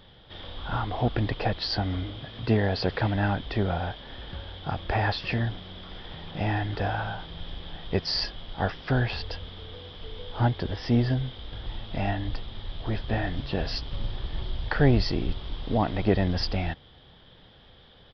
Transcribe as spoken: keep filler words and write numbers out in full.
I'm hoping to catch some deer as they're coming out to a, a pasture, and uh, it's our first hunt of the season, and we've been just crazy wanting to get in the stand.